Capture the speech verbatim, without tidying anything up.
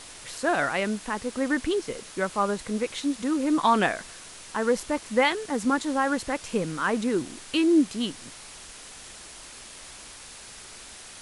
Sir, I emphatically repeat it. Your father's convictions do him honor. I respect them as much as I respect him. I do, indeed.